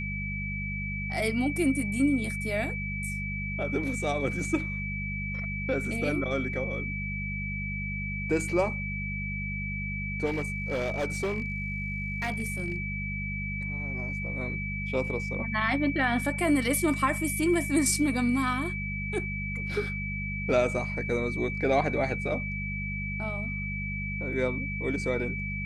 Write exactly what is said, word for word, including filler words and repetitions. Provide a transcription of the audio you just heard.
آه، ممكن تديني اختيارات؟ هتبقى صعبة دي صح. بس ايه؟ استنى اقول لك اقول لك. تسلا، توماس آه اديسون. اديسون. آه ناس تمام، شاطرة الصراحة. انا عارفه انت، انا فاكره ان الاسم بحرف السين بس مش مجمعه. لا صح كده مظبوط، كده واحد واحد صح. اه. طب يلا قولي سؤال انت.